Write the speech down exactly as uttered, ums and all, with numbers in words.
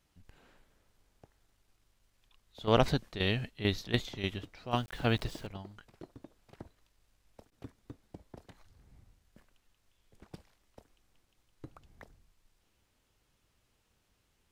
So what I have to do is literally just try and carry this along.